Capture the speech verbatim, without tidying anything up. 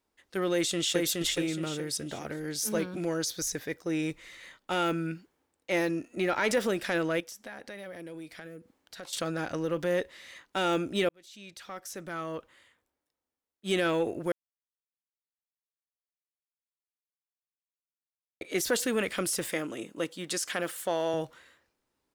the relationship between mothers and daughters, mm-hmm. like more specifically. Um, and, you know, I definitely kind of liked that dynamic. I know we kind of touched on that a little bit, um, you know, but she talks about, you know, where, especially when it comes to family, like you just kind of fall